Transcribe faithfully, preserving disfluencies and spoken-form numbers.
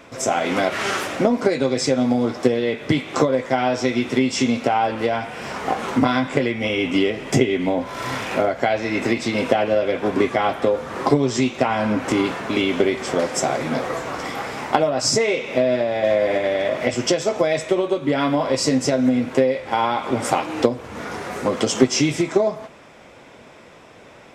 Alzheimer. Non credo che siano molte le piccole case editrici in Italia, ma anche le medie, temo, uh, case editrici in Italia ad aver pubblicato così tanti libri sull'Alzheimer. Allora, se eh, è successo questo, lo dobbiamo essenzialmente a un fatto molto specifico,